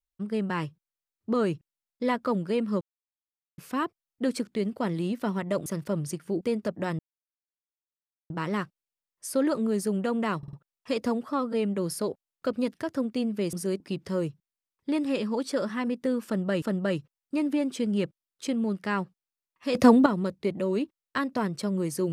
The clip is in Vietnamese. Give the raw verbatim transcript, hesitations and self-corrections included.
game bài. Bởi là cổng game hợp pháp, được trực tuyến quản lý và hoạt động sản phẩm dịch vụ tên tập đoàn Bá Lạc. Số lượng người dùng đông đảo, hệ thống kho game đồ sộ, cập nhật các thông tin về dưới kịp thời. Liên hệ hỗ trợ hai mươi tư phần bảy phần bảy, nhân viên chuyên nghiệp, chuyên môn cao. Hệ thống bảo mật tuyệt đối, an toàn cho người dùng.